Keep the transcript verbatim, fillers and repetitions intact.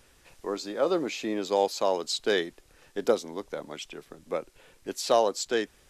Whereas the other machine is all solid state. It doesn't look that much different, but it's solid state.